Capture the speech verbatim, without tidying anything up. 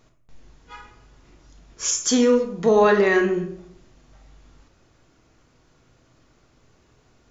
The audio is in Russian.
still болен